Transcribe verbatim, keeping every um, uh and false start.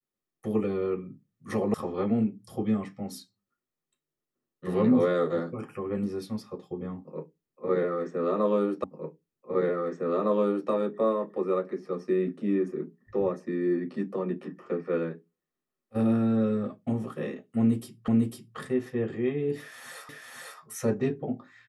pour le genre, là, sera vraiment trop bien, je pense. Mmh, Vraiment, je ouais, ouais. pense que l'organisation sera trop bien. O ouais, ouais, c'est vrai. Alors, heu, je t'a o ouais, ouais, c'est vrai. Alors, heu, je t'avais pas posé la question, c'est qui, c'est toi, c'est qui ton équipe préférée? Heu, en vrai, mon équipe mon équipe préférée, ça dépend.